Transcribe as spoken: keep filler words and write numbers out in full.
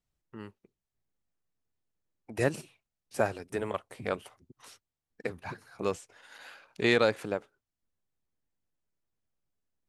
مم. دل. سهلة، الدنمارك، يلا. ابلع خلاص. ايه رأيك في اللعبة؟